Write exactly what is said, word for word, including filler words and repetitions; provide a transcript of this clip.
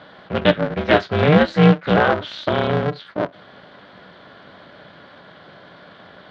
Whatever, just music, love songs.